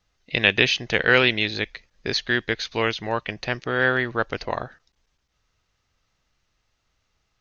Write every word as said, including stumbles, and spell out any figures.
In addition to early music, this group explores more contemporary repertoire.